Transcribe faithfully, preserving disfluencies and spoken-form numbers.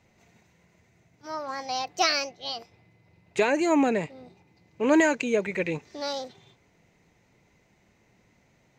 मम्मा ने चांद की चांद की मम्मा ने उन्होंने आ की आपकी कटिंग नहीं